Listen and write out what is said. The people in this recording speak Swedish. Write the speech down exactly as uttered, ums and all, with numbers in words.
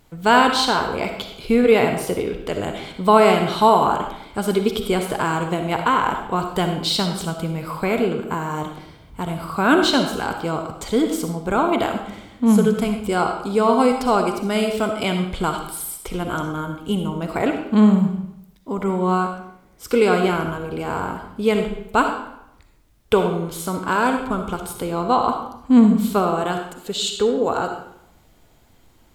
Värd kärlek, hur jag än ser ut eller vad jag än har. Alltså det viktigaste är vem jag är. Och att den känslan till mig själv är, är en skön känsla. Att jag trivs och mår bra i den. Mm. Så då tänkte jag, jag har ju tagit mig från en plats till en annan inom mig själv. Mm. Och då skulle jag gärna vilja hjälpa de som är på en plats där jag var. Mm. För att förstå att